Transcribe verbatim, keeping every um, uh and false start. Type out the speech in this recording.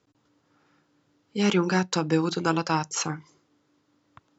Ieri un gatto ha bevuto dalla tazza.